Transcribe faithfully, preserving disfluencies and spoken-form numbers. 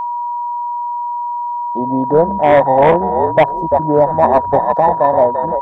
Il lui donne un rôle particulièrement important dans la vie